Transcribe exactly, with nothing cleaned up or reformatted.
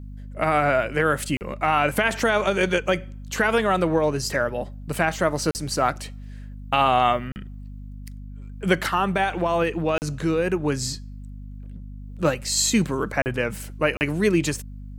Uh, there are a few. Uh, the fast travel, uh, the, the, like traveling around the world is terrible. The fast travel system sucked. Um, the combat, while it was good, was like super repetitive. Like, like really just